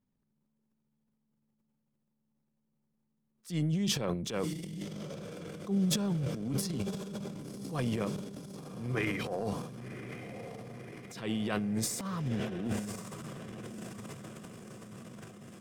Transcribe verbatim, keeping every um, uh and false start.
戰於長將，公將鼓之，謂曰：未可。齊人三鼓。